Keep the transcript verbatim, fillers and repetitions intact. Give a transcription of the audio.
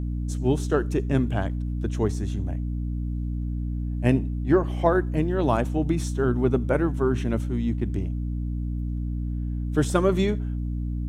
will start to impact the choices you make. And your heart and your life will be stirred with a better version of who you could be. For some of you,